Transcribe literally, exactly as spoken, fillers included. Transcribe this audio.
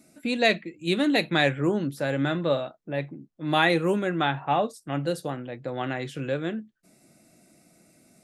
feel like even like my rooms, I remember like my room in my house, not this one, like the one I used to live in.